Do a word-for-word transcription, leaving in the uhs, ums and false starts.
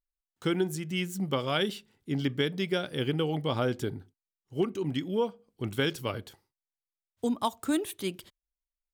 können Sie diesen Bereich in lebendiger Erinnerung behalten, rund um die Uhr und weltweit. Um auch künftig